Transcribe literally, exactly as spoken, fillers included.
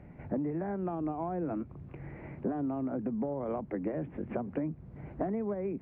and they land on an island, land on the boil up, I guess, or something. Anyway,